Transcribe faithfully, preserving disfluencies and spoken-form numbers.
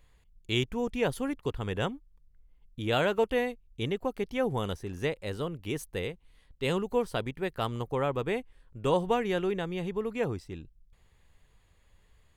এইটো অতি আচৰিত কথা মেডাম। ইয়াৰ আগতে এনেকুৱা কেতিয়াও হোৱা নাছিল যে এজন গেষ্টে তেওঁলোকৰ চাবিটোৱে কাম নকৰাৰ বাবে দহ বাৰ ইয়ালৈ নামি আহিবলগীয়া হৈছিল!